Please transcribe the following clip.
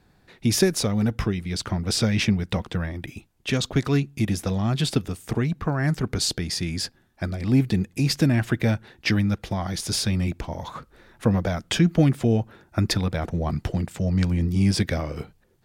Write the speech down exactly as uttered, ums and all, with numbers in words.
He said so in a previous conversation with Doctor Andy. Just quickly, it is the largest of the three Paranthropus species, and they lived in eastern Africa during the Pleistocene epoch, from about two point four until about one point four million years ago.